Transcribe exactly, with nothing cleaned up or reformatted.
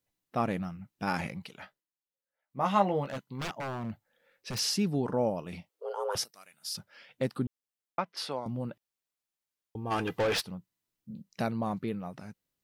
tarinan päähenkilö. Mä haluan, että mä oon se sivurooli mun omassa tarinassa. Että kun katsoo mun, kun mä oon jo poistunut tämän maan pinnalta, että